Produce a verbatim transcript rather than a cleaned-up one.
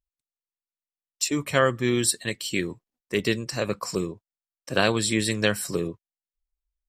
Two caribous in a queue, they didn't have a clue that I was using their flue.